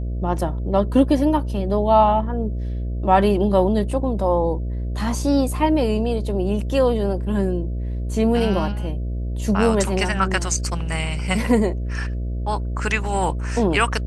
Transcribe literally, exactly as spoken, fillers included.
맞아. 나 그렇게 생각해. 너가 한 말이 뭔가 오늘 조금 더 다시 삶의 의미를 좀 일깨워주는 그런 질문인 것 같아. 음, 아유, 죽음을 좋게 생각하면. 생각해줘서 좋네. 어, 그리고 응. 이렇게